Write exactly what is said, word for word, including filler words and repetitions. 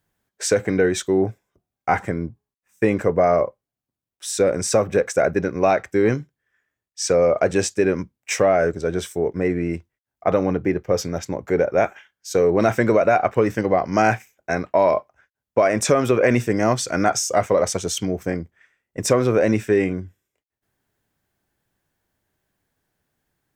secondary school, I can think about certain subjects that I didn't like doing. So I just didn't try because I just thought maybe I don't want to be the person that's not good at that. So when I think about that, I probably think about math and art. But in terms of anything else, and that's, I feel like that's such a small thing. In terms of anything